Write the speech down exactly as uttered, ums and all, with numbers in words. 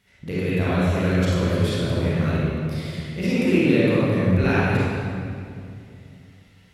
de que pintaba el cielo en los colegios en la Comunidad de Madrid. Es increíble contemplar